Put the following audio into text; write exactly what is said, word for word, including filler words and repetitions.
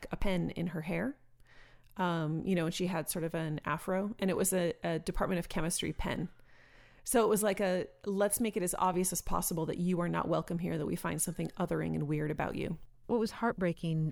a pen in her hair. Um, you know, and she had sort of an afro, and it was a, a Department of Chemistry pen. So it was like a, let's make it as obvious as possible that you are not welcome here, that we find something othering and weird about you. What was heartbreaking